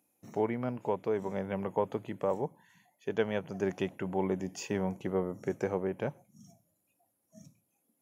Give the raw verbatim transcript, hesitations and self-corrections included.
পরিমাণ কত এবং এখানে আমরা কত কি পাবো সেটা আমি আপনাদেরকে একটু বলে দিচ্ছি এবং কিভাবে পেতে হবে এটা।